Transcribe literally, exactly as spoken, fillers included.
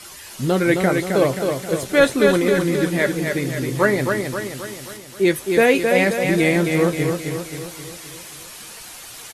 None of that kind of stuff, especially when the interview didn't have anything to do with branding. If they asked D'Andra